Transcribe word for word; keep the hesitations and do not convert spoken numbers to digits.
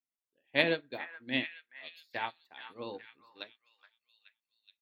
The head of government of South Tyrol was elected.